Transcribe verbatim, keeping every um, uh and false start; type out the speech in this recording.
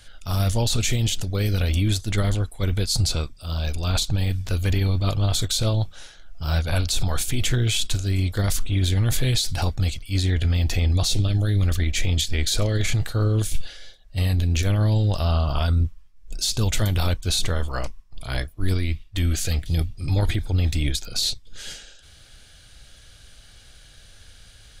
Uh, I've also changed the way that I use the driver quite a bit since I, I last made the video about MouseXL. I've added some more features to the graphic user interface that help make it easier to maintain muscle memory whenever you change the acceleration curve. And in general, uh, I'm still trying to hype this driver up. I really do think new, more people need to use this.